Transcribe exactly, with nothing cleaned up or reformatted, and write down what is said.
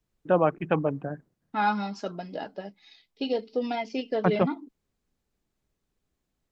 बाकी सब बनता है। हाँ हाँ, सब बन जाता है। ठीक है, तो तुम ऐसे ही कर अच्छा। लेना।